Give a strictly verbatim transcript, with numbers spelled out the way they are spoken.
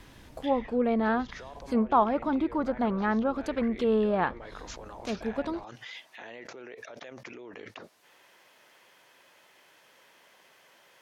ครัวกูเลยนะถึงต่อให้คนที่กูจะแต่งงานด้วยเขาจะเป็นเกย์อะแต่กูก็ต้อง